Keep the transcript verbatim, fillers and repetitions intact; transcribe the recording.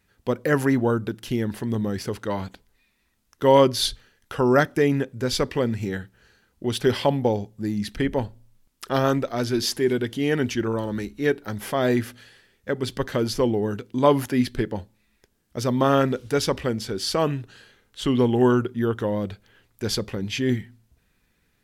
but every word that came from the mouth of God. God's correcting discipline here was to humble these people. And as is stated again in Deuteronomy eight and five, it was because the Lord loved these people. As a man disciplines his son, so the Lord your God disciplines you.